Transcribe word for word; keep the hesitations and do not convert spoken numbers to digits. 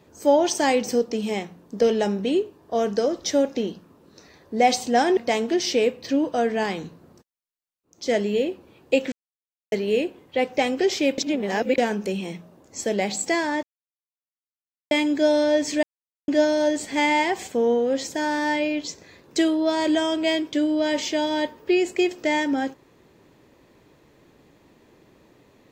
Four sides होती हैं, दो लंबी और दो छोटी। Let's learn rectangle shape through a rhyme. चलिए एक जरिए रेक्टेंगल शेप जानते हैं। So let's start. Rectangles, rectangles have four sides. Two are long and two are short. Please give them a